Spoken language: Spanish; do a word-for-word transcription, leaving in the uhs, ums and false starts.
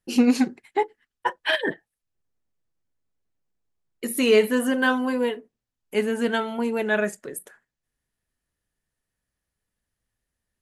Sí, esa es una muy buena, esa es una muy buena respuesta.